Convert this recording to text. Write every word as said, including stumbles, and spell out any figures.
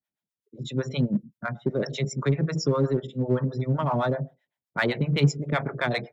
E, tipo assim, a fila tinha cinquenta pessoas, eu tinha o ônibus em uma hora, aí eu tentei explicar para o cara que